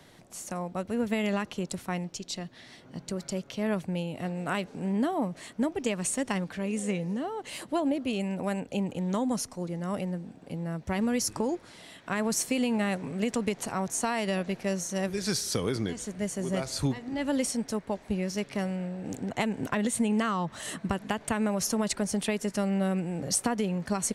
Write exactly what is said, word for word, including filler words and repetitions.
So, but we were very lucky to find a teacher uh, to take care of me. And I, no, nobody ever said I'm crazy. No, well, maybe in when in, in normal school, you know, in a, in a primary school, I was feeling a little bit outsider because uh, this is so, isn't it? This, this is With it. Us who I've never listened to pop music, and, and I'm listening now. But that time I was so much concentrated on um, studying classical